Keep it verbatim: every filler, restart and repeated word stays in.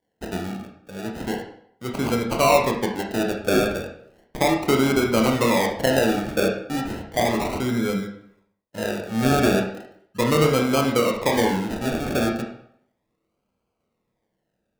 This is an target of the Philippines. Considered the number of colonies that each Palestinian uh, needed. The minimum number of colonies